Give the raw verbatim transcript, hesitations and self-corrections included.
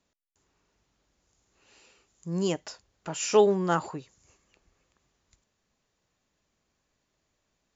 нет пошел на хуй